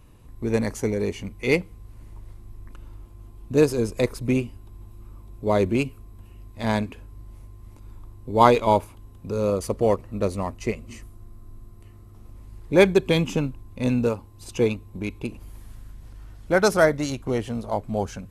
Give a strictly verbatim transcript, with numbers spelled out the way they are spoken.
with an acceleration a. This is x b, y b, and y of the support does not change. Let the tension in the string be T. Let us write the equations of motion